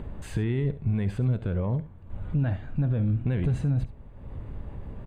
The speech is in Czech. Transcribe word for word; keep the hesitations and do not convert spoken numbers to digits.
Jsi, nejsem hetero? Ne, nevím. Nevíš? To si nes...